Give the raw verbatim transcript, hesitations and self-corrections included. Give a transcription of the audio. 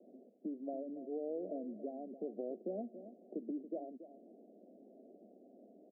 Steve Martin's role and John Travolta to be John.